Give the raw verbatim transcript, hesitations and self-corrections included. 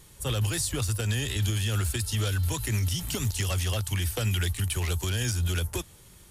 La Bressuire cette année et devient le festival Bokken Geek qui ravira tous les fans de la culture japonaise et de la pop